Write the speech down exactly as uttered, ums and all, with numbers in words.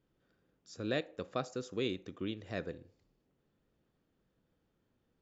Select The fastest Way to Green Haven